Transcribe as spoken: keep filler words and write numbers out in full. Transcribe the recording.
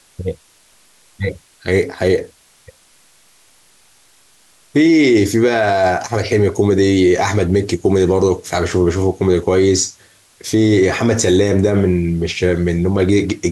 حقيقة حقيقة. في في بقى احمد حلمي كوميدي، احمد مكي كوميدي برضه، بشوفه بشوفه كوميدي كويس. في محمد سلام ده من مش من هم الجيل